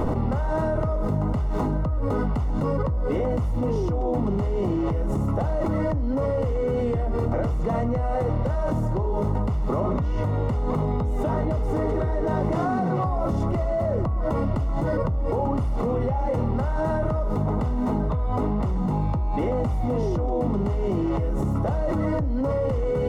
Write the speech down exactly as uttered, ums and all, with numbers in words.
народ. Песни шумные, старинные разгоняют тоску прочь. Санек, сыграй на гармошке, пусть гуляет народ. Песни шумные, старинные